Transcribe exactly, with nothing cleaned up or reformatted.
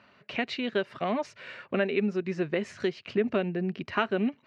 catchy Refrains und dann eben so diese wässrig klimpernden Gitarren.